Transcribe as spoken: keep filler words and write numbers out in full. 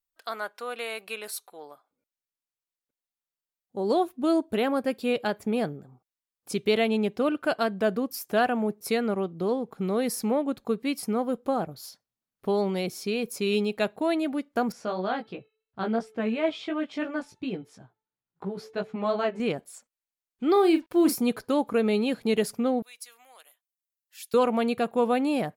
Анатолия Гелескула. Улов был прямо-таки отменным. Теперь они не только отдадут старому тенору долг, но и смогут купить новый парус. Полные сети и не какой-нибудь там салаки, а настоящего черноспинца. Густав молодец. Ну и пусть никто, кроме них, не рискнул выйти в море. Шторма никакого нет,